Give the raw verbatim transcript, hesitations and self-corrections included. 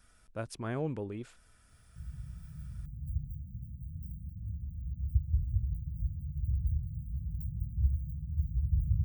That's my own belief.